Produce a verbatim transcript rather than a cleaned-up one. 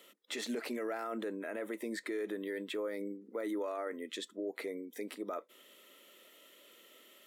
just looking around and, and everything's good and you're enjoying where you are and you're just walking, thinking about